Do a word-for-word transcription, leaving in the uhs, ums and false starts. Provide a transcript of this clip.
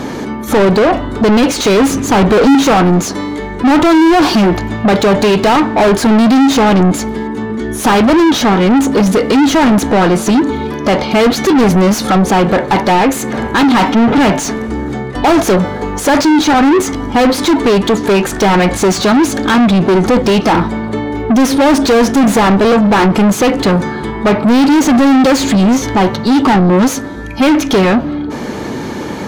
Further, the next is cyber insurance. Not only your health, but your data also need insurance. Cyber insurance is the insurance policy that helps the business from cyber attacks and hacking threats. Also, such insurance helps to pay to fix damaged systems and rebuild the data. This was just the example of banking sector, but various other industries like e-commerce, healthcare,